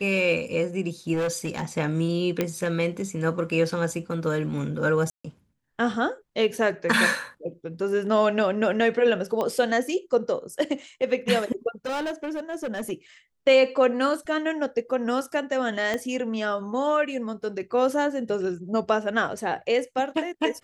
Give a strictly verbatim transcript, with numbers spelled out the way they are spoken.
que es dirigido sí, hacia mí precisamente, sino porque ellos son así con todo el mundo, algo así. Ajá, exacto, exacto, exacto. Entonces no, no, no, no hay problema. Es como son así con todos. Efectivamente, con todas las personas son así. Te conozcan o no te conozcan, te van a decir mi amor y un montón de cosas, entonces no pasa nada. O sea, es parte de su